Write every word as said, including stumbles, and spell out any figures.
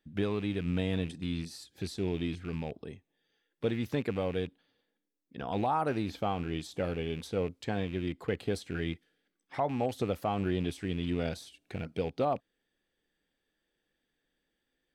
ability to manage these facilities remotely. But if you think about it, you know, a lot of these foundries started, and so to kind of give you a quick history, how most of the foundry industry in the U S kind of built up.